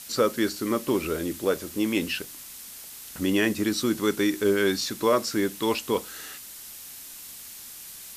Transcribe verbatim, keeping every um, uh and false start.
соответственно, тоже они платят не меньше. Меня интересует в этой э, ситуации то, что